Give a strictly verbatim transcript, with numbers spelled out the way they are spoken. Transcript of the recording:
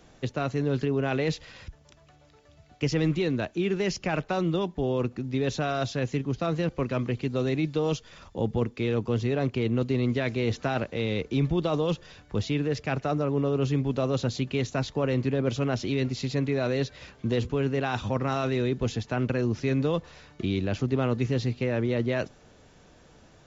está haciendo el tribunal es, que se me entienda, ir descartando por diversas eh, circunstancias, porque han prescrito delitos o porque lo consideran que no tienen ya que estar eh, imputados, pues ir descartando a alguno de los imputados. Así que estas cuarenta y una personas y veintiséis entidades, después de la jornada de hoy, pues se están reduciendo, y las últimas noticias es que había ya